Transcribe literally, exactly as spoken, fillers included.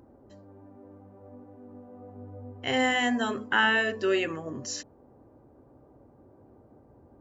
En dan uit door je mond.